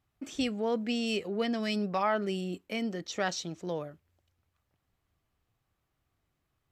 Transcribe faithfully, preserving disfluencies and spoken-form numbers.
He will be winnowing barley in the threshing floor.